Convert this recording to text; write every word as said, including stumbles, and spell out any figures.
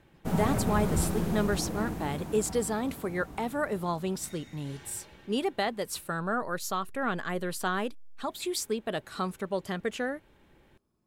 That's why the Sleep Number Smart Bed is designed for your ever-evolving sleep needs. Need a bed that's firmer or softer on either side? Helps you sleep at a comfortable temperature?